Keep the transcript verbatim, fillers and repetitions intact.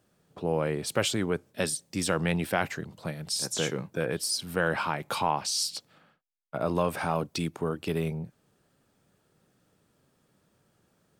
employ, especially with as these are manufacturing plants. That's the, true. The, it's very high cost. I love how deep we're getting